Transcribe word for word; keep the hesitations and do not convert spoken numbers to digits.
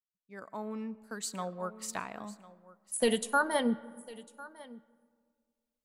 your own personal work style. So determine, so determine